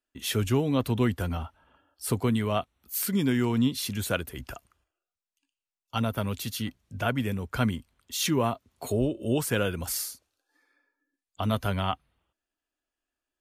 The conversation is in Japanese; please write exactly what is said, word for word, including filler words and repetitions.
書状が届いたが、そこには次のように記されていた。あなたの父ダビデの神、主はこう仰せられます。あなたが